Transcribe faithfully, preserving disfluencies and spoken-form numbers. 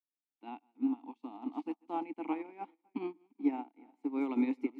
että mä osaan asettaa niitä rajoja. Mm. Ja, ja se voi olla myös